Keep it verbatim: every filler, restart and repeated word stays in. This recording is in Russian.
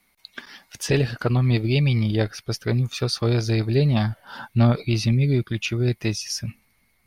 В целях экономии времени я распространю все свое заявление, но резюмирую ключевые тезисы.